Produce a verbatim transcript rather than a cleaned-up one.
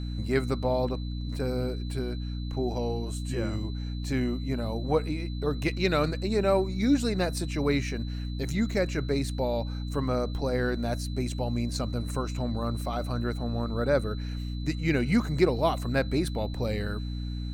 give the ball to to, to Pujols, to yeah. to you know what or get you know you know usually in that situation, if you catch a baseball from a player and that's baseball means something, first home run, five hundredth home run, whatever, that you know you can get a lot from that baseball player.